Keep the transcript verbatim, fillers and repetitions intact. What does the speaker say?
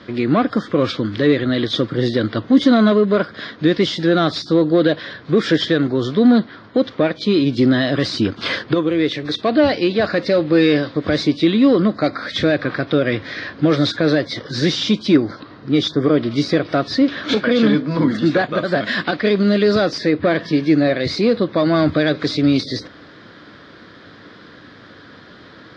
Сергей Марков, в прошлом доверенное лицо президента Путина на выборах две тысячи двенадцатого года, бывший член Госдумы от партии «Единая Россия». Добрый вечер, господа. И я хотел бы попросить Илью, ну, как человека, который, можно сказать, защитил нечто вроде диссертации о, крим... да, да, да, о криминализации партии «Единая Россия». Тут, по-моему, порядка семидесяти